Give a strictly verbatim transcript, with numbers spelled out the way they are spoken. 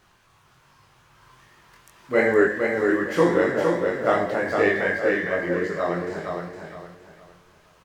When we were, when we were children, children, Valentine's Day, Valentine's Day, maybe was on, on, on.